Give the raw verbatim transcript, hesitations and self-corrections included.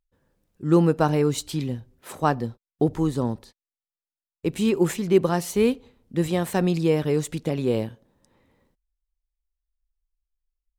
L'eau me paraît hostile, froide, opposante. Et puis, au fil des brassées, devient familière et hospitalière.